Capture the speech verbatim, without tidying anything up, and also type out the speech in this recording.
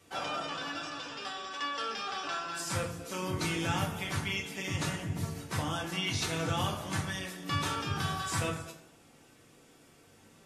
सब तो मिला के पीते हैं पानी शराब में सब